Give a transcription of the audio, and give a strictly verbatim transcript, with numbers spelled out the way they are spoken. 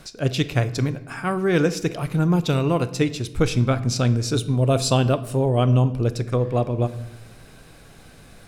educate. I mean, how realistic? I can imagine a lot of teachers pushing back and saying, this isn't what I've signed up for, I'm non-political, blah, blah, blah.